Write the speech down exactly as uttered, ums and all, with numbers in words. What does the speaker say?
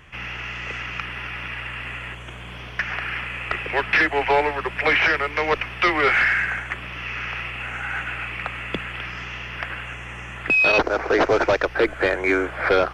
More cables all over the place here, and I know what to do with. Well, that place looks like a pig pen. You've uh,